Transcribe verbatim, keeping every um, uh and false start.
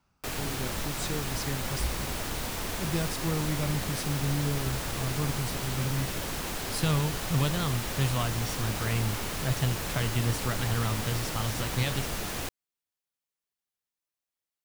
for the food service here in Pacific. But that's where we got into some of the newer uh, verticals that we're getting into. So what I'm visualizing this in my brain, I tend to try to do this to wrap my head around business models. Like we have this